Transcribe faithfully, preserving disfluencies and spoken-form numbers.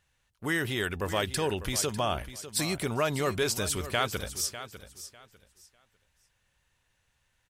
We're here to provide total peace of mind so you can run your business with confidence.